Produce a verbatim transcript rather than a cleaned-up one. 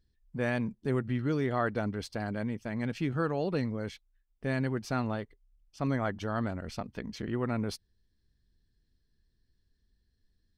then it would be really hard to understand anything. And if you heard Old English, then it would sound like something like German or something. So you wouldn't understand.